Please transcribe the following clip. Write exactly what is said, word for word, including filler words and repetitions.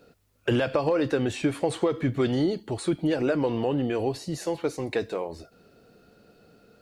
La parole est à Monsieur François Pupponi, pour soutenir l'amendement numéro six cent soixante-quatorze.